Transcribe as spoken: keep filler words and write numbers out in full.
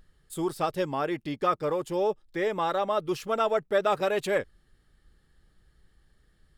સૂર સાથે મારી ટીકા કરો છો તે મારામાં દુશ્મનાવટ પેદા કરે છે.